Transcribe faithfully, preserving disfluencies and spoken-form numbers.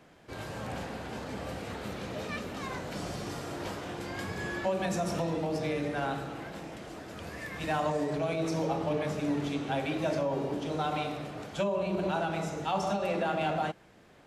Poďme sa spolu pozrieť na finálovú trojicu a poďme si určiť aj víťazov. Určil nami Joe Lim, Aramis, Austrálie, dámy a páni.